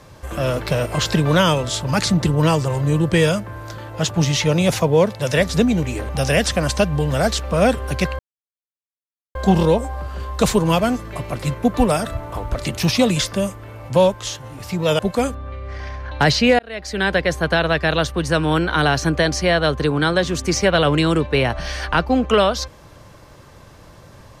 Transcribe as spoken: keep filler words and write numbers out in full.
eh, que els tribunals, el màxim tribunal de la Unió Europea, es posicioni a favor de drets de minoria, de drets que han estat vulnerats per aquest corró que formaven el Partit Popular, el Partit Socialista, Vox i Ciudadanos. Així ha reaccionat aquesta tarda Carles Puigdemont a la sentència del Tribunal de Justícia de la Unió Europea. Ha conclòs